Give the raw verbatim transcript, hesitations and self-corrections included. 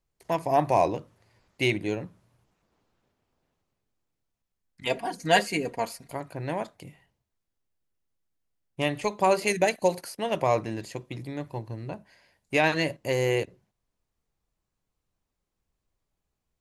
falan pahalı diyebiliyorum. Yaparsın, her şeyi yaparsın kanka, ne var ki? Yani çok pahalı şeydi. Belki koltuk kısmına da pahalı değildir. Çok bilgim yok o konuda. Yani e,